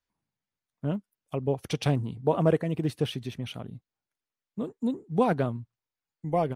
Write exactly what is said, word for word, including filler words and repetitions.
nie? Albo w Czeczenii, bo Amerykanie kiedyś też się gdzieś mieszali. No, no błagam, błagam.